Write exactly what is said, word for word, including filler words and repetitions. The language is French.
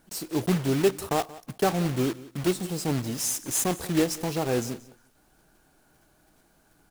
Route de l'Étrat, quarante-deux, deux cent soixante-dix, Saint-Priest-en-Jarez.